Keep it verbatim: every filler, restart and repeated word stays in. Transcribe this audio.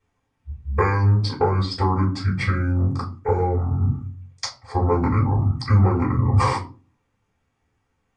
And I started teaching um, from my living room, in my living room.